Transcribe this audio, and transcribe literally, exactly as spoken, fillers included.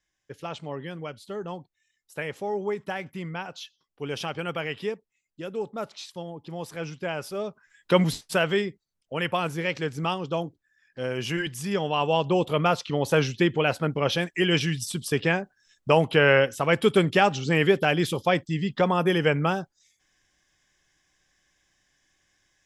Flash Morgan, Webster. Donc, c'est un four-way tag team match pour le championnat par équipe. Il y a d'autres matchs qui, se font, qui vont se rajouter à ça. Comme vous savez, on n'est pas en direct le dimanche. Donc, euh, jeudi, on va avoir d'autres matchs qui vont s'ajouter pour la semaine prochaine et le jeudi subséquent. Donc, euh, ça va être toute une carte. Je vous invite à aller sur Fight T V, commander l'événement.